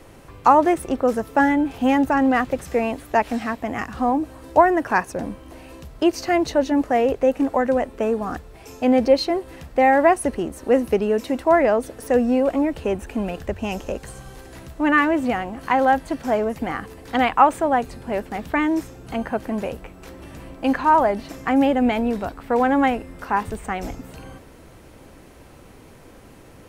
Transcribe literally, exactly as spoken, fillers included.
All this equals a fun, hands-on math experience that can happen at home or in the classroom. Each time children play, they can order what they want. In addition, there are recipes with video tutorials so you and your kids can make the pancakes. When I was young, I loved to play with math, and I also liked to play with my friends and cook and bake. In college, I made a menu book for one of my class assignments.